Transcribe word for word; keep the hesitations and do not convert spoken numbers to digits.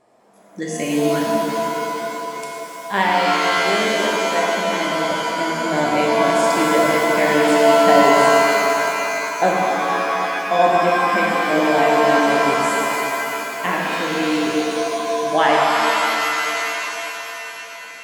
The same one. I would recommend Mount A Plus to the other parents because of all the different kinds of fertilizer is actually wide